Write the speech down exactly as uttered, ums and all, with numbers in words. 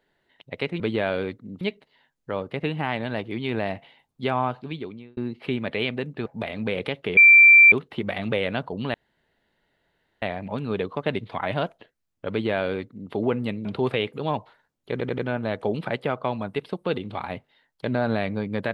là cái thứ bây giờ nhất. Rồi cái thứ hai nữa là kiểu như là do ví dụ như khi mà trẻ em đến trường bạn bè các kiểu, thì bạn bè nó cũng là, là mỗi người đều có cái điện thoại hết. Rồi bây giờ phụ huynh nhìn thua thiệt đúng không, cho nên cho nên là cũng phải cho con mình tiếp xúc với điện thoại. Cho nên là người người ta